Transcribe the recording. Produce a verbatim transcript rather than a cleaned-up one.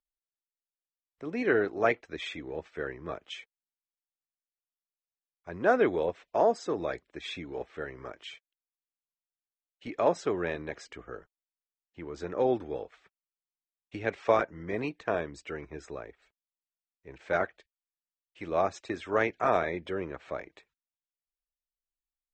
The leader liked the she-wolf very much. Another wolf also liked the she-wolf very much. He also ran next to her. He was an old wolf. He had fought many times during his life. In fact, he lost his right eye during a fight.